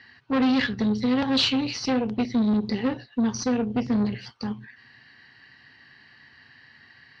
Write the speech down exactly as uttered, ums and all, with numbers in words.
ur iyi-xeddmet ara acrik si ṛebbit n ddheb neɣ si ṛebbit n lfeṭṭa.